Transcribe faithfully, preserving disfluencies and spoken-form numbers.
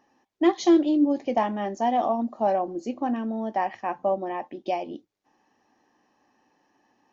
نقشم این بود که در منظر عام کارآموزی کنم و در خفا مربیگری.